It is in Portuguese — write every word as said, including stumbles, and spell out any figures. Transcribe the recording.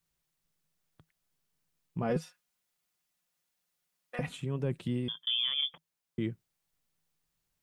Mas pertinho daqui.